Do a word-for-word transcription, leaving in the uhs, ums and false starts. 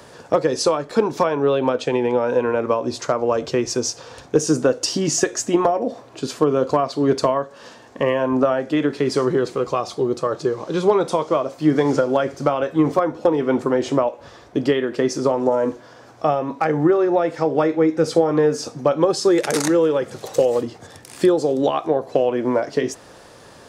Okay, so I couldn't find really much anything on the internet about these Travelite cases. This is the T sixty model, which is for the classical guitar, and the Gator case over here is for the classical guitar too. I just want to talk about a few things I liked about it. You can find plenty of information about the Gator cases online. Um, I really like how lightweight this one is, but mostly I really like the quality. It feels a lot more quality than that case.